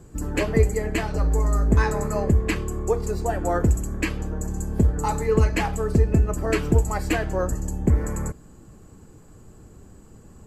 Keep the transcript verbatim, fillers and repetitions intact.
Or maybe another word, I don't know. What's the slang word? I feel like that person in the purse with my sniper.